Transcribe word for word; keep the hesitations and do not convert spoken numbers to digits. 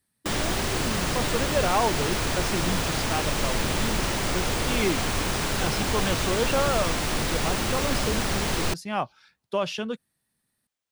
O pastor Everaldo aí, que está servindo de escada para alguém, tanto que assim começou, eu já, já lancei no Twitter, assim, ó, tô achando que